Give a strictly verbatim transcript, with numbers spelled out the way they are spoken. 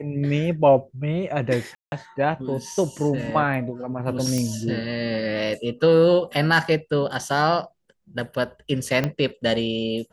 mie, pop mie, ada gas, dah tutup rumah itu selama satu minggu. Itu enak itu, asal dapat insentif dari